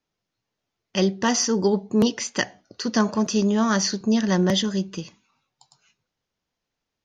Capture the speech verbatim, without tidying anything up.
Elle passe au groupe mixte tout en continuant à soutenir la majorité.